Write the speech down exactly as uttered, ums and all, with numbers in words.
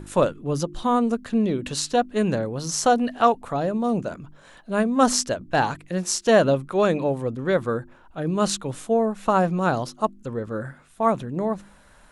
foot was upon the canoe to step in there was a sudden outcry among them, and I must step back, and instead of going over the river, I must go four or five miles up the river, farther north.